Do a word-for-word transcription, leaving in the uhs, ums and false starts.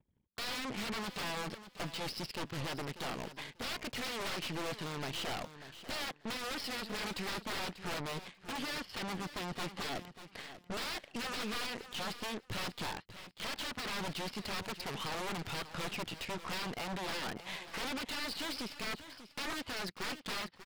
I'm Heather McDonald of Juicy Scoop with Heather McDonald. Now I could tell you why you should be listening to my show, but my listeners wanted to write the ads for me, and here's some of the things they said. Not your regular Juicy podcast. Catch up on all the juicy topics from Hollywood and pop culture to true crime and beyond. Heather McDonald's Juicy Scoop, always has great guests